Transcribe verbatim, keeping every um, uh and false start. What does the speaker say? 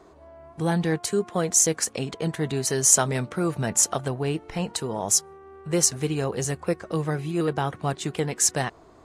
Blender two point six eight introduces some improvements of the weight paint tools. This video is a quick overview about what you can expect.